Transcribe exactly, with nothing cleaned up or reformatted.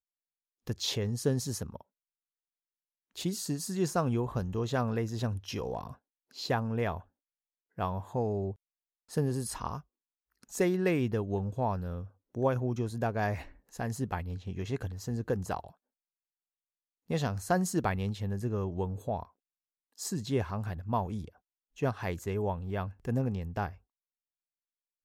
的前身是什么？其实世界上有很多像类似像酒啊、香料，然后甚至是茶这一类的文化呢，不外乎就是大概三四百年前，有些可能甚至更早。你要想三四百年前的这个文化，世界航海的贸易啊，就像海贼王一样的那个年代，